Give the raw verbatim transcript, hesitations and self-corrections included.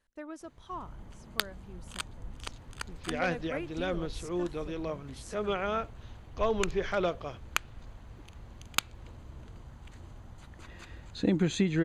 There was a pause for a few seconds. في عهد عبد الله بن مسعود رضي الله عنه اجتمع قوم في حلقة. Same procedure.